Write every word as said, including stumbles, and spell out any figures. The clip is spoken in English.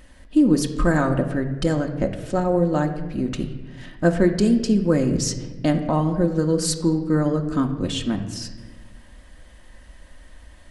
He was proud of her delicate, flower-like beauty, of her dainty ways, and all her little schoolgirl accomplishments.